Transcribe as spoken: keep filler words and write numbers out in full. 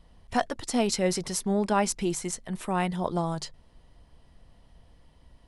Cut the potatoes into small diced pieces and fry in hot lard.